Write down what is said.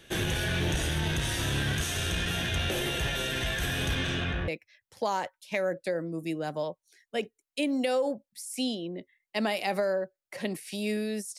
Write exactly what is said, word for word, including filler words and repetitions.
Plot, character, movie level. Like, in no scene am I ever confused,